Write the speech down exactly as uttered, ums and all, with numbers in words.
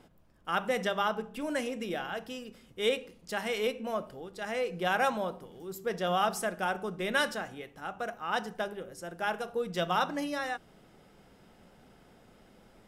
आपने जवाब क्यों नहीं दिया कि एक चाहे एक मौत हो चाहे ग्यारह मौत हो, उस पर जवाब सरकार को देना चाहिए था, पर आज तक जो है सरकार का कोई जवाब नहीं आया।